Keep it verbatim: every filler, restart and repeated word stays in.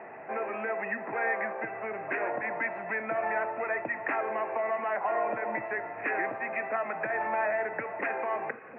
Another level, you playing against this little devil. These bitches been on me, I swear they keep calling my phone. I'm like, hold on, let me check the schedule. If she gets time of day, then I had a good place on.